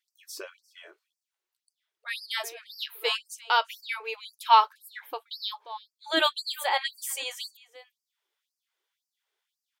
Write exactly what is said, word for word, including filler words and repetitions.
seventeen. Right, yes, we do things up here. We will talk football, little bits of the season.